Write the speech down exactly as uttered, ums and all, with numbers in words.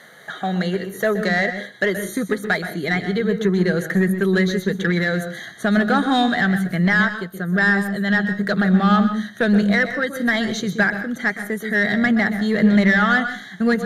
homemade. It's so good, but it's super spicy, and I eat it with Doritos because it's delicious with Doritos. So I'm gonna go home and I'm gonna take a nap, get some rest, and then I have to pick up my mom from the airport tonight. She's back from Texas, her and my nephew, and later on I'm going to